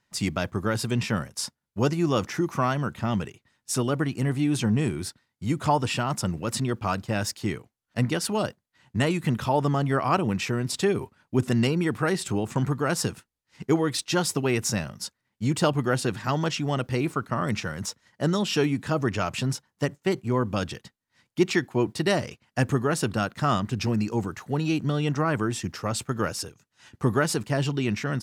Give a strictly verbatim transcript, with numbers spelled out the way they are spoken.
To you by Progressive Insurance. Whether you love true crime or comedy, celebrity interviews or news, you call the shots on what's in your podcast queue. And guess what? Now you can call them on your auto insurance too with the Name Your Price tool from Progressive. It works just the way it sounds. You tell Progressive how much you want to pay for car insurance, and they'll show you coverage options that fit your budget. Get your quote today at Progressive dot com to join the over twenty-eight million drivers who trust Progressive. Progressive Casualty Insurance